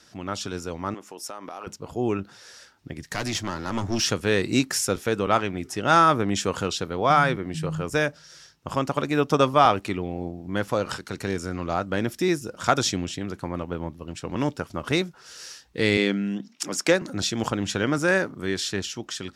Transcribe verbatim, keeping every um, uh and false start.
תמונה של איזה אומן מפורסם בארץ בחול, נגיד קדישמן, למה הוא שווה X אלפי דולרים ליצירה, ומישהו אחר שווה Y, ומישהו אחר זה, נכון, אתה יכול להגיד אותו דבר, כאילו, מאיפה הערך הכלכלי הזה נולד, ב-אן אף טי, אחד השימושים, זה כמובן הרבה מאוד דברים של אומנות, תכף נרחיב, אז כן, אנשים מוכנים לשלם על זה, ויש שוק של